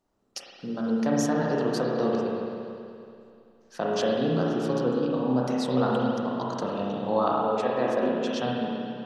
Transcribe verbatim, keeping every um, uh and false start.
هما من كام سنة قدروا يكسبوا الدوري تاني. فالمشجعين بقى في الفترة دي هم تحسهم اللي عندهم انتماء أكتر، يعني هو هو بيشجع الفريق مش عشان